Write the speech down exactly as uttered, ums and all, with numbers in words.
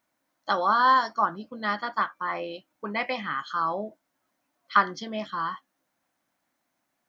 แต่ว่าก่อนที่คุณน้าจะจากไป คุณได้ไปหาเขาทันใช่ไหมคะ?